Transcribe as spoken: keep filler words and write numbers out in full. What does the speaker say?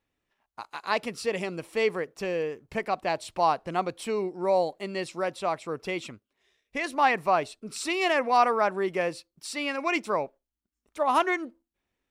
I consider him the favorite to pick up that spot, the number two role in this Red Sox rotation. Here's my advice. Seeing Eduardo Rodriguez, seeing, what did he throw? Throw one hundred,